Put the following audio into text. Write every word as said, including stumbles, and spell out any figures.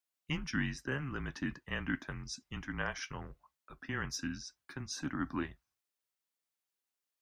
Injuries then limited Anderton's international appearances considerably.